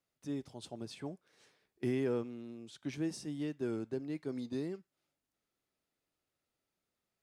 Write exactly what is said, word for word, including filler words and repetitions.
des transformations. Et euh, ce que je vais essayer d'amener comme idée,